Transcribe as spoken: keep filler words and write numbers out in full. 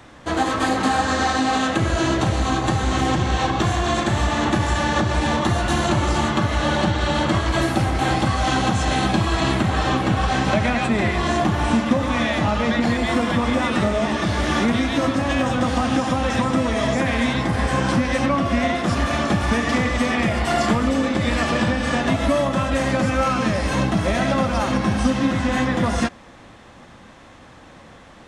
Ragazzi, siccome avete messo il coriandolo, il ritornello ve lo faccio fare con lui, ok? Siete pronti? Perché c'è colui che rappresenta l'icona del carnevale. E allora, tutti insieme possiamo...